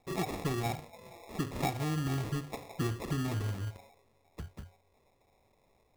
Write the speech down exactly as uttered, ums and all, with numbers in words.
C'est pour cela que Pharaon mérite le prix Nobel.